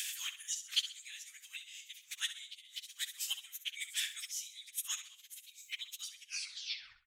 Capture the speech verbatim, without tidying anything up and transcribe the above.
you guys,